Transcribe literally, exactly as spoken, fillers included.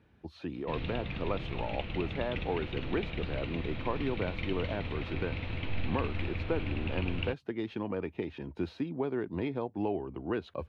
C or bad cholesterol who has had or is at risk of having a cardiovascular adverse event. Merck is studying an investigational medication to see whether it may help lower the risk of